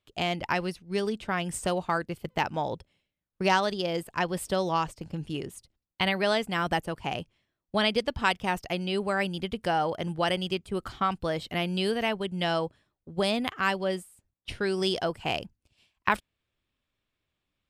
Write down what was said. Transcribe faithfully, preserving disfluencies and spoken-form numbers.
and I was really trying so hard to fit that mold. Reality is, I was still lost and confused. And I realize now that's okay. When I did the podcast, I knew where I needed to go and what I needed to accomplish, and I knew that I would know when I was truly okay. After